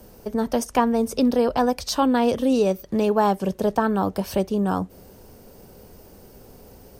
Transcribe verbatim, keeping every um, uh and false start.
nad oes ganddynt unrhyw electronau rydd neu wefr drydanol gyffredinol.